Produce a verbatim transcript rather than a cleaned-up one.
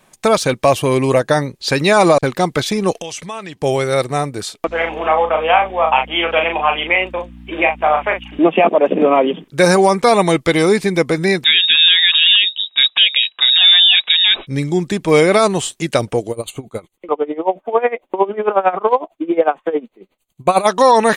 Tras el paso del huracán, señala el campesino Osmani Poveda Hernández. No tenemos una gota de agua, aquí no tenemos alimentos y hasta la fecha no se ha aparecido nadie. Desde Guantánamo, el periodista independiente. Ningún tipo de granos y tampoco el azúcar. Lo que llegó fue dos libras de arroz y el aceite. Barahona.